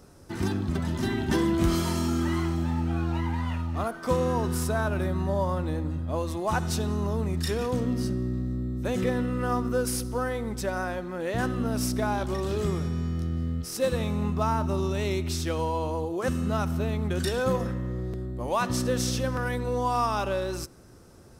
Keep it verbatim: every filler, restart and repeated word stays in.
On a cold Saturday morning, I was watching Looney Tunes, thinking of the springtime and the sky blue. Sitting by the lake shore with nothing to do but watch the shimmering waters